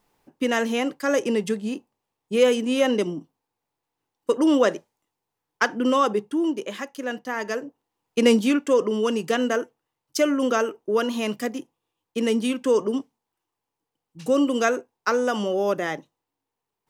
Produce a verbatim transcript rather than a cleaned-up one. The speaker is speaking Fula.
pinal hen kala ina jogi yiyande mum ko ɗum waɗi addunoɓe tumde e hakkilantagal ina jilto ɗum woni gandal cellungal won hen kadi ina jilto ɗum gondugal Allah mo wodani